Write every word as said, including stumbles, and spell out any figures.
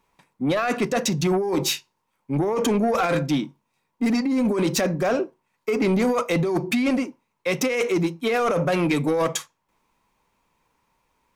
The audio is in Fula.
nyaaki tati diwooji, gootu ngu ardi, ɗiɗi ɗi ngoni caggal, eɗi ndiwo e dow piindi ete eɗi ƴeewra bange gooto.